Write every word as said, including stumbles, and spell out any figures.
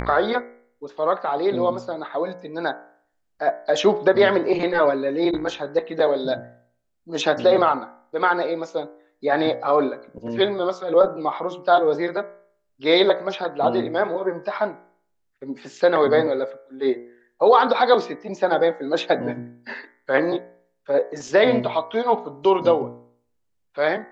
واقعيه واتفرجت عليه، اللي هو مم. مثلا انا حاولت ان انا أ- اشوف ده مم. بيعمل ايه هنا، ولا ليه المشهد ده كده، ولا مش هتلاقي مم. معنى. بمعنى ايه مثلا؟ يعني هقول لك في مم. فيلم مثلا الواد محروس بتاع الوزير ده، جاي لك مشهد لعادل مم. امام وهو بيمتحن في في الثانوي باين مم. ولا في الكليه، هو عنده حاجه و60 سنه باين في المشهد ده، مم. فاهمني؟ فازاي انتوا مم. حاطينه في الدور مم. دوت؟ فاهم؟